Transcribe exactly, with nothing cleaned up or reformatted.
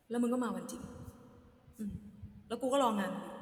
แล้วมึงก็มาวันจริงแล้วกูก็รองาน